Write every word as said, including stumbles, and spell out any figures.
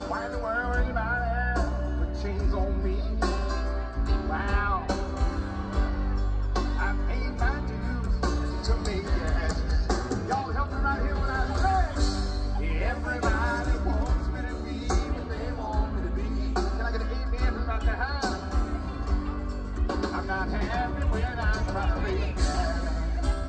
Why in the world anybody put chains on me? Wow. I paid my dues to make it. Y'all help me right here when I say, everybody wants me to be what they want me to be. Can I get an amen from about the house? I'm not happy when I'm trying to make it.